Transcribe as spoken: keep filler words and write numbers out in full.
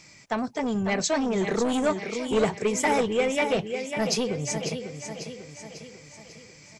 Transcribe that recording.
Estamos tan inmersos en el ruido y las prisas del día a día que no, chicos, ni siquiera.